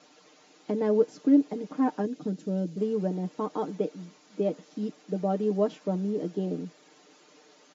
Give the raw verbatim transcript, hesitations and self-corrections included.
And I would scream and cry uncontrollably when I found out that that heat the body washed from me again.